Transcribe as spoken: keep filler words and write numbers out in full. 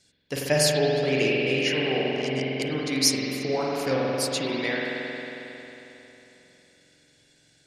The festival played a major role in introducing foreign films to America.